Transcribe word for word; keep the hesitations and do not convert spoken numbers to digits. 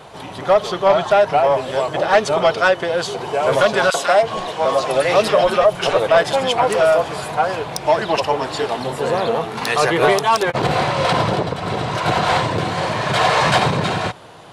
Sie gab es sogar mit Seitenwagen, ja, mit eins Komma drei P S. Dann könnt ihr das zeigen. Das andere Auto abgeschlossen, weil es nicht mit, äh, war überstrapaziert. Ja,